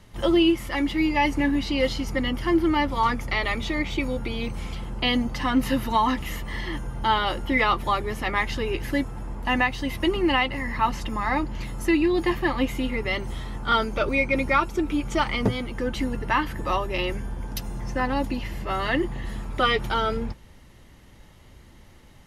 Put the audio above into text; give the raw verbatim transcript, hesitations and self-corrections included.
Elise, I'm sure you guys know who she is. She's been in tons of my vlogs, and I'm sure she will be in tons of vlogs uh, throughout Vlogmas. I'm actually sleep. I'm actually spending the night at her house tomorrow, so you will definitely see her then. Um, but we are gonna grab some pizza and then go to the basketball game, so that'll be fun. But um,